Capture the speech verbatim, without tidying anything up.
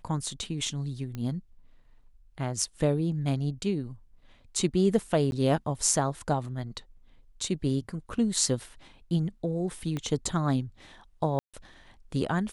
constitutional union, as very many do, to be the failure of self-government, to be conclusive in all future time of the unfortunate